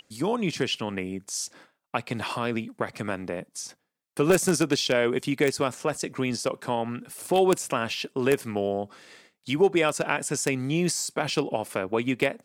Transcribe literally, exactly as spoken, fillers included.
your nutritional needs, I can highly recommend it. For listeners of the show, if you go to athleticgreens.com forward slash live more, you will be able to access a new special offer where you get